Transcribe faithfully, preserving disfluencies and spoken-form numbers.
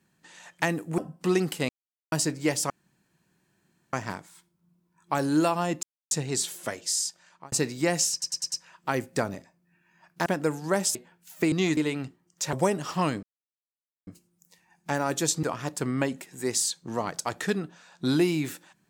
And without blinking, I said, yes, I have. I lied to his face. I said, yes, I've done it. And I spent the rest of the night feeling terrible. I went home and I just knew I had to make this right. I couldn't leave